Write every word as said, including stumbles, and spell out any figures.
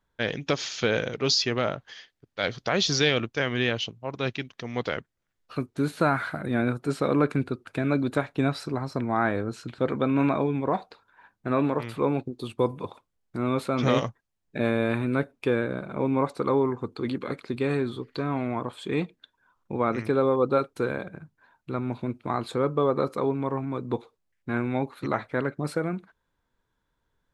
آه، انت في روسيا بقى كنت كنت عايش ازاي ولا بتعمل ايه؟ عشان الحوار ده اكيد كان متعب. كنت لسه ح- يعني كنت لسه اقول لك انت كأنك بتحكي نفس اللي حصل معايا، بس الفرق بقى ان انا اول ما رحت انا اول ما رحت مم. في الاول ما كنتش بطبخ. انا مثلا ايه، اه. آه هناك آه اول ما رحت الاول كنت بجيب اكل جاهز وبتاع وما اعرفش ايه. وبعد مم. كده بقى بدأت آه لما كنت مع الشباب بقى بدأت اول مرة هم يطبخوا. يعني الموقف اللي احكي لك مثلا،